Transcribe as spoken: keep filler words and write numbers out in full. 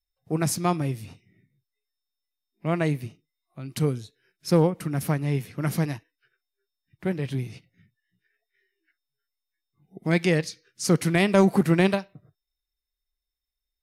unasimama hivi. Unaona hivi on toes. So tunafanya hivi, unafanya twende tu hivi. We get, so tunaenda huku tunaenda